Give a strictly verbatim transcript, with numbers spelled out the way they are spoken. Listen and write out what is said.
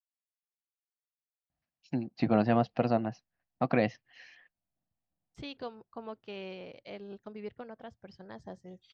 Si conoce a más personas, ¿no crees? Sí, como, como que el convivir con otras personas hace